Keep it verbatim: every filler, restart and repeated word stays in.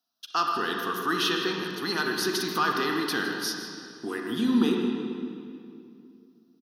Upgrade for free shipping and three sixty-five day returns. When you make...